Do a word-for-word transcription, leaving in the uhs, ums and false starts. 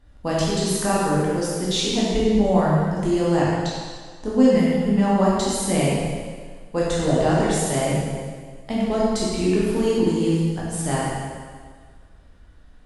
What he discovered was that she had been born of the elect, the women who know what to say, what to let others say, and what to beautifully leave unsaid.